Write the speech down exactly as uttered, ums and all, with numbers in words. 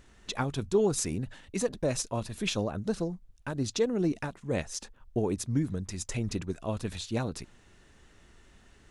Out-of-door scene is at best artificial and little, and is generally at rest, or its movement is tainted with artificiality.